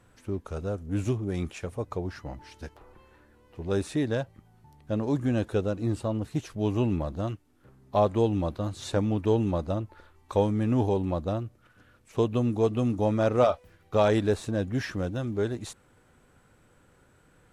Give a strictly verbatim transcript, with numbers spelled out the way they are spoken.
kadar vüzuh ve inkişafa kavuşmamıştı. Dolayısıyla yani o güne kadar insanlık hiç bozulmadan, Ad olmadan, Semud olmadan, kavmi Nuh olmadan, Sodom, Godum, Gomerra gailesine düşmeden böyle